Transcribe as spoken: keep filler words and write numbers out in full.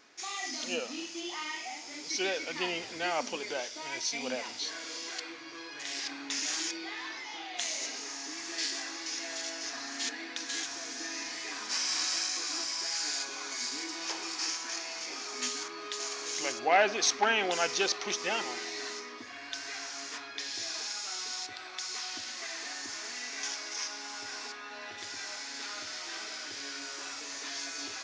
Yeah. So that, then now I pull it back and see what happens. Like, why is it spraying when I just pushed down on it?